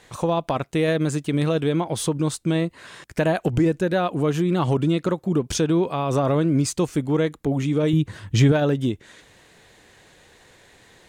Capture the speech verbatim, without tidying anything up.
Šachová partie mezi těmihle dvěma osobnostmi, které obě teda uvažují na hodně kroků dopředu a zároveň místo figurek používají živé lidi.